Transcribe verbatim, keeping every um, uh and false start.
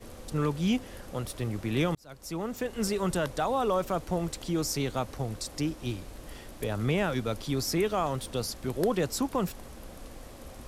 Technologie und den Jubiläumsaktionen finden Sie unter dauerläufer punkt kyocera punkt de. Wer mehr über Kyocera und das Büro der Zukunft